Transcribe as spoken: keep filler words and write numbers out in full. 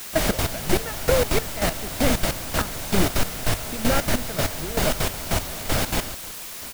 Dina frågor är